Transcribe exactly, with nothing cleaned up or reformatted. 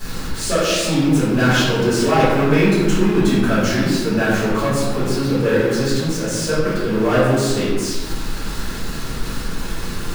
Such scenes of national dislike remained between the two countries, the natural consequences of their existence as separate and rival states.